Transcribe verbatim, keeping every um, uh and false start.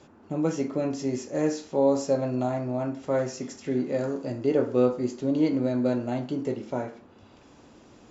Number sequence IS S four seven nine one five six three L and Date of birth IS twenty eight November nineteen thirty five